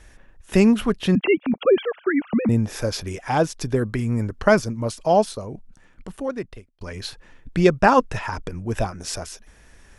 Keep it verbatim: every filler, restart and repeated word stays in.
Things which in taking place are free from any necessity as to their being in the present must also, before they take place, be about to happen without necessity.